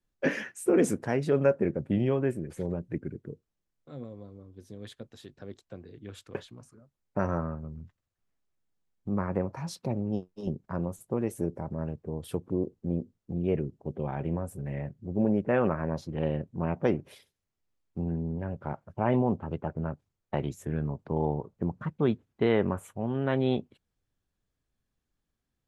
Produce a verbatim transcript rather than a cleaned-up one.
ストレス解消になってるか微妙ですね、そうなってくると。まあまあまあまあ、別に美味しかったし、食べきったんでよしとはしますが。ああ。まあでも確かに、あの、ストレス溜まると食に逃げることはありますね。僕も似たような話で、まあやっぱり、うん、なんか、辛いもの食べたくなったりするのと、でもかといって、まあそんなに